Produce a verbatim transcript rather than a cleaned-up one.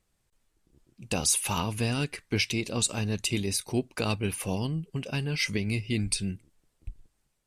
Das Fahrwerk besteht aus einer Teleskopgabel vorn und einer Schwinge hinten.